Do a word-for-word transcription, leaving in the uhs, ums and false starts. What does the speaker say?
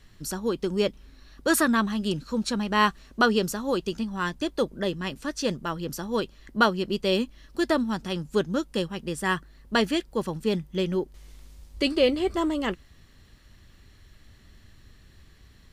xã hội tự nguyện. Bước sang năm hai nghìn không trăm hai mươi ba, Bảo hiểm xã hội tỉnh Thanh Hóa tiếp tục đẩy mạnh phát triển bảo hiểm xã hội, bảo hiểm y tế, quyết tâm hoàn thành vượt mức kế hoạch đề ra. Bài viết của phóng viên Lê Nụ. Tính đến hết năm hai nghìn